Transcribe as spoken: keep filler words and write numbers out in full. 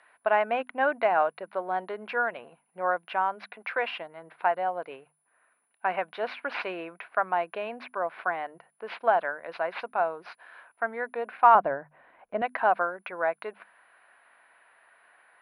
But I make no doubt of the London journey, nor of John's contrition and fidelity. I have just received from my Gainsborough friend this letter, as I suppose, from your good father, in a cover directed